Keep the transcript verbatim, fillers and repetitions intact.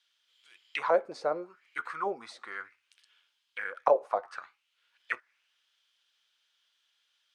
det har ikke den samme økonomiske øh, af-faktor.